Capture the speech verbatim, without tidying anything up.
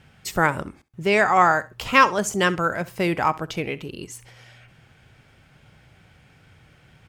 from. There are countless number of food opportunities.